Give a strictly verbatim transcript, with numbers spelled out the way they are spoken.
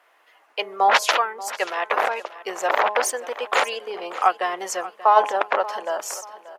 In most ferns, gametophyte is a photosynthetic free-living organism called a prothallus.